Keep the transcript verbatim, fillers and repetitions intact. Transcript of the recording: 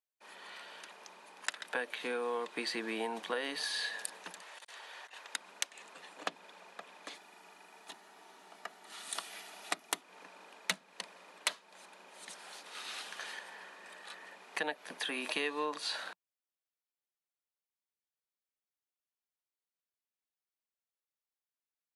Back your P C B in place. Connect the three cables.